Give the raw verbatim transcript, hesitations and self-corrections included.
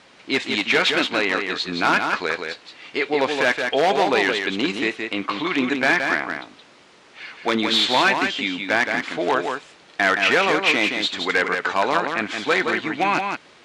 If the adjustment layer is not clipped, it will affect all the layers beneath it, including the background. When you slide the hue back and forth, our jello changes to whatever color and flavor you want.